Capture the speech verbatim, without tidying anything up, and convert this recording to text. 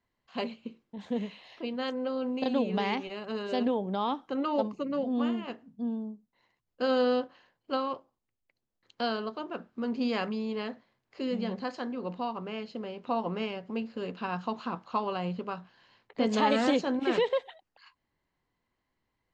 ไปไปนั่นนู่นนี่อะไรสนุกไหมเงี้ยเออสนุกเนาะสนุกสนุกสำอืมมากอืมเออแล้วเออแล้วก็แบบบางทีอ่ะมีนะคืออืมอย่างถ้าฉันอยู่กับพ่อกับแม่ใช่ไหมพ่อกับแม่ก็ไม่เคยพาเข้าผับเข้าอะไรใช่ป่ะแต่ก็ใช่น้าสิ ฉันน่ะ